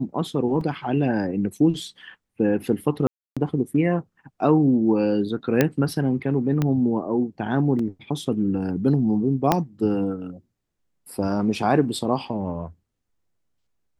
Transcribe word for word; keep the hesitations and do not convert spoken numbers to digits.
أثر واضح على النفوس في في الفترة اللي دخلوا فيها، أو آه، ذكريات مثلا كانوا بينهم و- أو تعامل حصل بينهم وبين بعض. آه، فمش عارف بصراحة